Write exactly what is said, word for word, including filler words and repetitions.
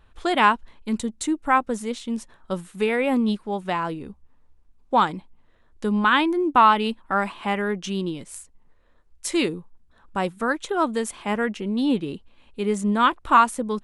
split up into two propositions of very unequal value. one. The mind and body are heterogeneous. two. By virtue of this heterogeneity, it is not possible